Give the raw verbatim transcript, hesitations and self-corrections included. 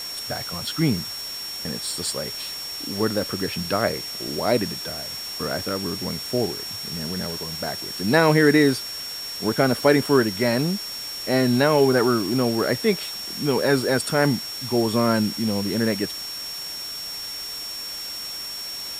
back on screen. And it's just like, where did that progression die? Why did it die? Or I thought we were going forward, and now we're, now we're going backwards. And now here it is. We're kind of fighting for it again. And now that we're, you know, we're, I think, you know, as, as time goes on, you know, the internet gets